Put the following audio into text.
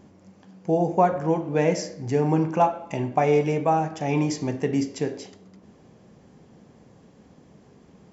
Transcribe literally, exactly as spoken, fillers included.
Poh Huat Road West German Club and Paya Lebar Chinese Methodist Church